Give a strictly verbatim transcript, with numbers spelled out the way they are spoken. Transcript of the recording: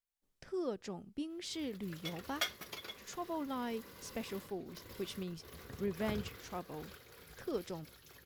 特种兵式旅游吧 ，Travel like special force, which means revenge travel. 特种